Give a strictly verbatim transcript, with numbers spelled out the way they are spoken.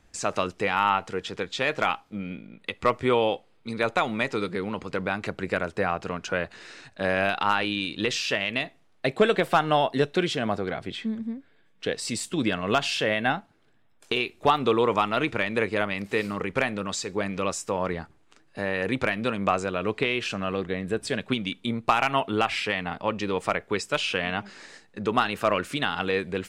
stato al teatro, eccetera, eccetera, mh, è proprio in realtà un metodo che uno potrebbe anche applicare al teatro, cioè eh, hai le scene, è quello che fanno gli attori cinematografici, mm-hmm. cioè si studiano la scena e quando loro vanno a riprendere chiaramente non riprendono seguendo la storia, eh, riprendono in base alla location, all'organizzazione, quindi imparano la scena. Oggi devo fare questa scena, domani farò il finale del,